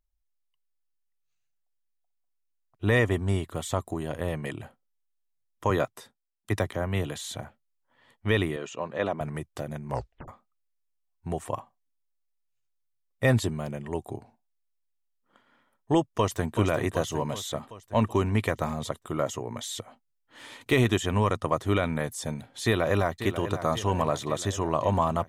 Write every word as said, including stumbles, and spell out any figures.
Leevi, Miika, Saku ja Emil. Pojat, pitäkää mielessä. Veljeys on elämänmittainen moukka. Mufa. Ensimmäinen luku. Luppoisten kylä Itä-Suomessa on kuin mikä tahansa kylä Suomessa. Kehitys ja nuoret ovat hylänneet sen, siellä elää kituutetaan suomalaisella sisulla omaa